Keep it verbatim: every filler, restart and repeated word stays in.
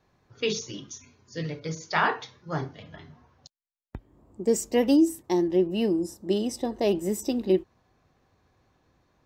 fish seeds. So let us start one by one. The studies and reviews based on the existing literature